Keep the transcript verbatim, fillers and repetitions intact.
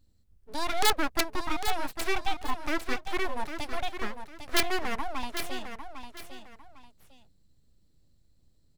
ଦୁର୍ଗାବତୀଙ୍କ ପ୍ରତି ଉତ୍ସର୍ଗ କୃତ ସାକ୍ଷର ମୂର୍ତ୍ତିଗୁଡ଼ିକ ଖନନରୁ ମିଳିଛି।